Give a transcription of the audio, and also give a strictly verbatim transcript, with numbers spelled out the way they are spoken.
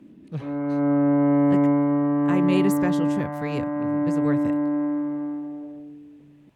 Like, I made a special trip for you. Is it worth it?